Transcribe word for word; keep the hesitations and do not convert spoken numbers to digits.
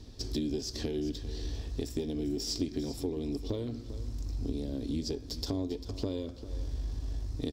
To do this code, if the enemy was sleeping or following the player, we uh, use it to target the player.